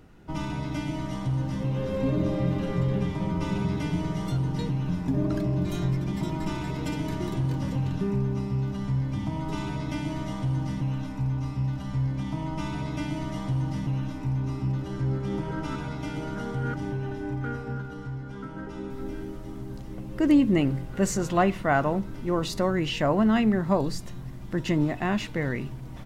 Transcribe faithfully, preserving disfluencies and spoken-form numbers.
Good evening, this is Life Rattle, your story show, and I'm your host, Virginia Ashbury.